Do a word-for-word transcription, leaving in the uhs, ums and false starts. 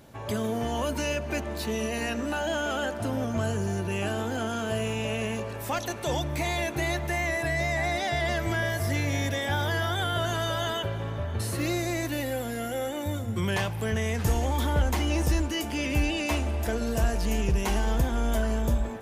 क्यों दे पिछे ना तू मर आए फट धोखे दे तेरे मैं सीर आया सीर आया मैं अपने दोहां दी जिंदगी कल्ला जी रहा